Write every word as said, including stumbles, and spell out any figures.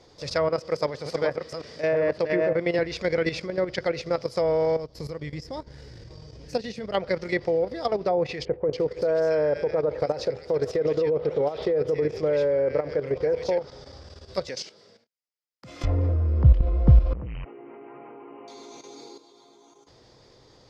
Chciała nas presować, to sobie e, tą piłkę wymienialiśmy, graliśmy nią i czekaliśmy na to, co, co zrobi Wisła. Straciliśmy bramkę w drugiej połowie, ale udało się jeszcze w końcówce pokazać charakter, stworzyć jedną, drugą sytuację, zdobyliśmy bramkę zwycięską. To cieszy.